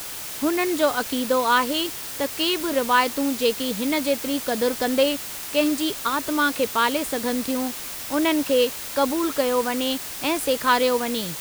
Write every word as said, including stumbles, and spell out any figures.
हुननि जो अक़ीदो आहे त के बि रिवायतूं जेकी हिन जेतिरी क़दुर कंदे कंहिं जी आत्मा खे पाले सघनि थियूं, उन्हनि खे क़बूल कयो वञे ऐं सेखारियो वञे।